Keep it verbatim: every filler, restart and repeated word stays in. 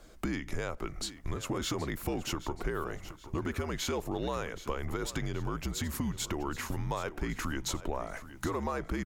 Big happens, and that's why so many folks are preparing. They're becoming self-reliant by investing in emergency food storage from My Patriot Supply. Go to my patriot